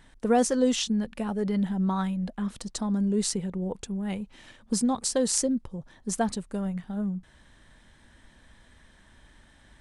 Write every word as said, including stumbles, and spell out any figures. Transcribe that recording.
The resolution that gathered in her mind after Tom and Lucy had walked away was not so simple as that of going home.